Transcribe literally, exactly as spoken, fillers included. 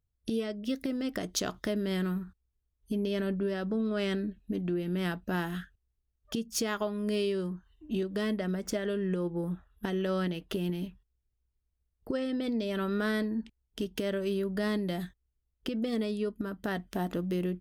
I agiki me kacokke meno I nino dwe abongwen me dwe me apar kicako ngeyo Uganda macalo lobo malone kene. Kwe me nino man kiketo I Uganda ki bene yup mapat pat obedo